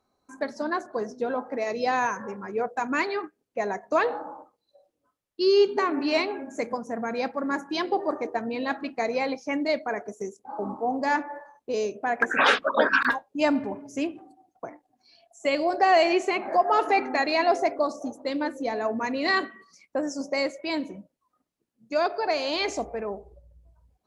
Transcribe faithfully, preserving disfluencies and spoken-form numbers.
personas, pues yo lo crearía de mayor tamaño que al actual. Y también se conservaría por más tiempo porque también le aplicaría el Legendre para que se componga, eh, para que se componga por más tiempo, ¿sí? Bueno. Segunda de dice, ¿cómo afectaría a los ecosistemas y a la humanidad? Entonces ustedes piensen, yo creé eso, pero